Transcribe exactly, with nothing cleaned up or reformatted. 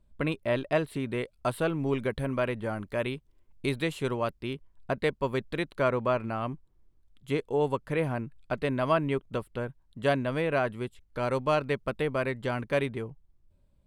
ਆਪਣੀ L L C ਦੇ ਅਸਲ ਮੂਲ ਗਠਨ ਬਾਰੇ ਜਾਣਕਾਰੀ, ਇਸਦੇ ਸ਼ੁਰੂਆਤੀ ਅਤੇ ਪਰਿਵਰਤਿਤ ਕਾਰੋਬਾਰ ਨਾਮ, ਜੇ ਉਹ ਵੱਖਰੇ ਹਨ, ਅਤੇ ਨਵਾਂ ਨਿਯੁਕਤ ਦਫ਼ਤਰ ਜਾਂ ਨਵੇਂ ਰਾਜ ਵਿੱਚ ਕਾਰੋਬਾਰ ਦੇ ਪਤੇ ਬਾਰੇ ਜਾਣਕਾਰੀ ਦਿਓ।